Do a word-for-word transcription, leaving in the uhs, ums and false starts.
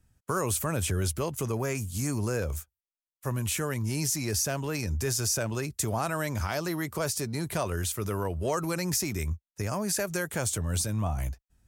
Burrow's furniture is built for the way you live. From ensuring easy assembly and disassembly to honoring highly requested new colors for their award-winning seating, they always have their customers in mind.